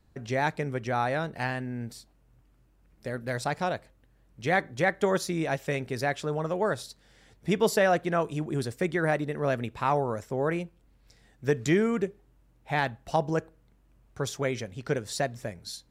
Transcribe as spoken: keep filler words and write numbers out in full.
Jack and Vijaya, and they're they're psychotic. Jack Jack Dorsey, I think, is actually one of the worst. People say, like, you know, he, he was a figurehead. He didn't really have any power or authority. The dude had public persuasion. He could have said things.